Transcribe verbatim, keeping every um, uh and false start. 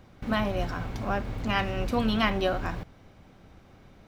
ไม่เลยค่ะเพราะว่างานช่วงนี้งานเยอะค่ะ